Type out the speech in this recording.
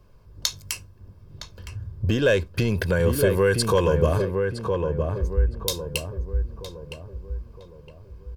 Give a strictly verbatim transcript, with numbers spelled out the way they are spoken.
Be like pink na your favorite color, ba? Favorite color, ba? Favorite color, ba?